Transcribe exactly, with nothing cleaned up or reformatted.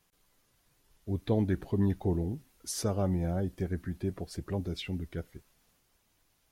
Au temps des premiers colons, Saramea était réputée pour ses plantations de café.